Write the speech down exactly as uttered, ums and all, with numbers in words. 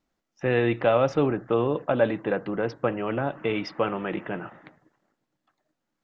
Se dedicaba sobre todo a la literatura española e hispanoamericana.